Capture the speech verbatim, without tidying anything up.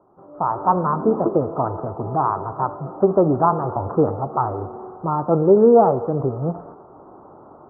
ฝายกั้นน้ำที่ตะเกียบก่อนเขื่อนขุนด่านนะครับซึ่งจะอยู่ด้านในของเขื่อนเข้าไปมาจนเรื่อยๆจนถึง